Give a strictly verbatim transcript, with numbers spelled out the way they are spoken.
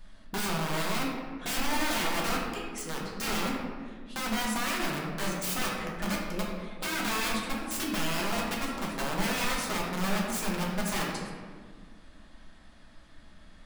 Excellent. Here was Ireland, as Trump had predicted, in a large province bear like the before, where I saw more of the similar conservative.